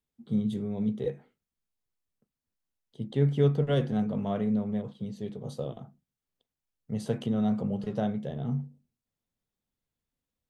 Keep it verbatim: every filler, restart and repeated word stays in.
気に自分を見て、結局気を取られてなんか周りの目を気にするとかさ、目先のなんかモテたいみたいな、